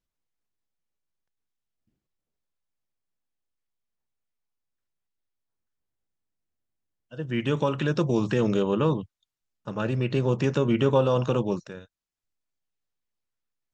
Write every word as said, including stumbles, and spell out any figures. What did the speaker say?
अरे video call के लिए तो बोलते होंगे वो लोग। हमारी मीटिंग होती है तो वीडियो कॉल ऑन करो बोलते हैं।